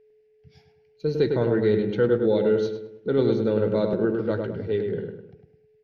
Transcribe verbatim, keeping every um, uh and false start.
Since they congregate in turbid waters, little is known about their reproductive behavior.